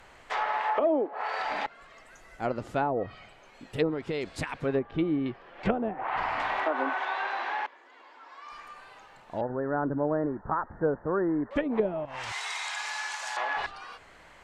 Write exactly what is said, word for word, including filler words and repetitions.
Oh! Out of the foul. Taylor McCabe, top of the key. Connect. Seven. All the way around to Mulaney. Pops a three. Bingo!